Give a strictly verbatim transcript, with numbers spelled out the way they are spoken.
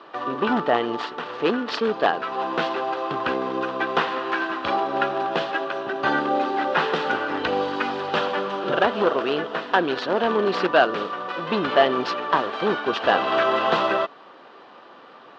vint anys fent ciutat. Ràdio Rubí, emissora municipal. vint anys al teu costat.